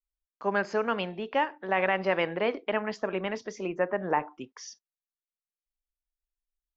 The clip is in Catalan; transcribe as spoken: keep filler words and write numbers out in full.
Com el seu nom indica, la granja Vendrell era un establiment especialitzat en làctics.